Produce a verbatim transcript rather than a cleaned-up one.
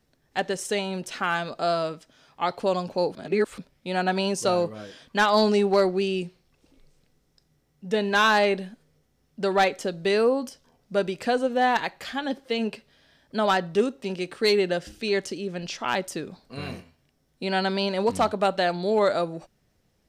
at the same time of our quote unquote, you know what I mean? So right, right. not only were we denied the right to build, but because of that, I kind of think, no, I do think it created a fear to even try to. Mm. You know what I mean? And we'll mm. talk about that more of